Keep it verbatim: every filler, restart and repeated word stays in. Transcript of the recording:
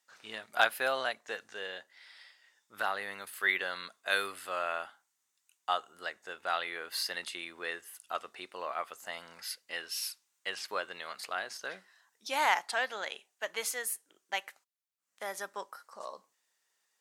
Yeah, I feel like that the valuing of freedom over uh, like the value of synergy with other people or other things is is where the nuance lies, though. Yeah, totally. But this is like, there's a book called